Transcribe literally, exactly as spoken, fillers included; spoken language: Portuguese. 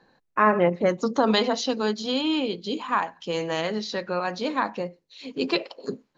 Ah, minha filha, tu também já chegou de, de hacker, né? Já chegou lá de hacker. E que,